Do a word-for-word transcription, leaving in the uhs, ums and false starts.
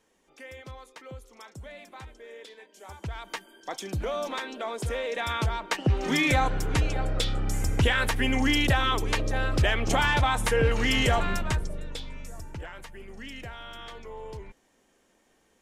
Game, I was close to my grave, I fell in a trap, trap. But you know, man, don't say that. We up, can't spin we down. Them try but still we up. Can't spin we down.